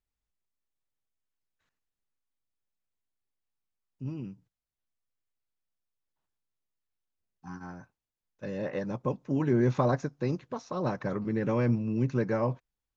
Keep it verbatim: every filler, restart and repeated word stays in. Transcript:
Hum. Ah, é, é na Pampulha. Eu ia falar que você tem que passar lá, cara. O Mineirão é muito legal.